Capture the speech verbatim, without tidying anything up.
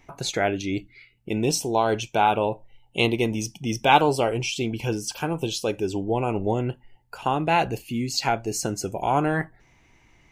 the strategy in this large battle. And again, these these battles are interesting because it's kind of just like this one-on-one combat. The Fused have this sense of honor.